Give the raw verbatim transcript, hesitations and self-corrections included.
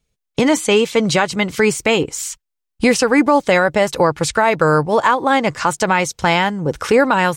in a safe and judgment-free space. Your Cerebral therapist or prescriber will outline a customized plan with clear milestones